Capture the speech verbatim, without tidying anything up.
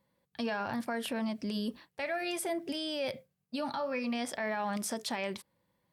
Yeah, unfortunately. Pero recently, yung awareness around sa child